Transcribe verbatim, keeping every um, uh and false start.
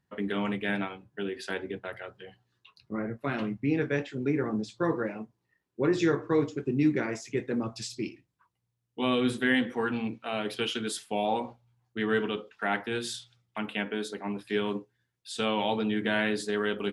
and going again. I'm really excited to get back out there. All right, and finally, being a veteran leader on this program, what is your approach with the new guys to get them up to speed? Well, it was very important, uh, especially this fall. We were able to practice on campus, like on the field. So all the new guys, they were able to